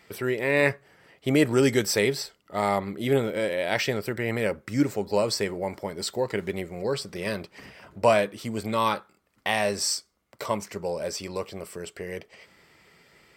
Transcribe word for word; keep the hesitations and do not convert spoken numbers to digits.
Three, eh. He made really good saves. Um, even in the, uh, actually in the third period, he made a beautiful glove save at one point. The score could have been even worse at the end, but he was not as comfortable as he looked in the first period.